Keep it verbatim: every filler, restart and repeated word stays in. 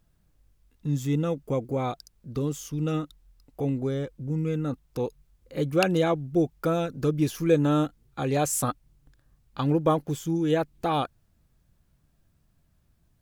Nzue na gwagwa don suna kongwɛ bunwe na tɔ ɛjwua nɛ a bɔk kɔ̄ dɔ̄ biyɛ sulɛ na a liya sá, a wuru ba kɔ̄ su ya tá